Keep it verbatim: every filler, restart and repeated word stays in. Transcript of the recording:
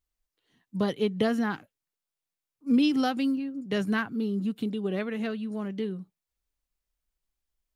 But it does not, me loving you does not mean you can do whatever the hell you want to do